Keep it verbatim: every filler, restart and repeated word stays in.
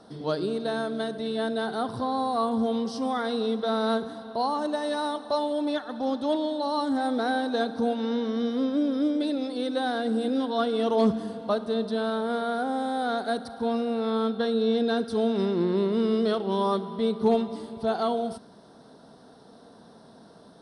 وإلى مدين أخاهم شعيبا قال يا قوم اعبدوا الله ما لكم من إله غيره قد جاءتكم بينة من ربكم فأوفوا